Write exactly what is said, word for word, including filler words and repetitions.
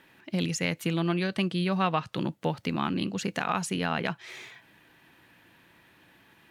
Eli se, että silloin on jotenkin jo havahtunut pohtimaan niin kuin sitä asiaa ja